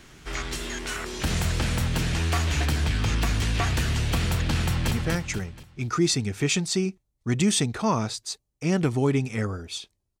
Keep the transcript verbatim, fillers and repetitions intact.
Manufacturing, increasing efficiency, reducing costs, and avoiding errors.